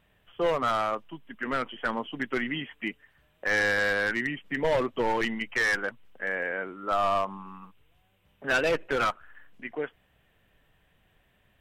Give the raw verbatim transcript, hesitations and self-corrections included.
persona, tutti più o meno ci siamo subito rivisti, eh, rivisti molto in Michele. Eh, la, la lettera di questo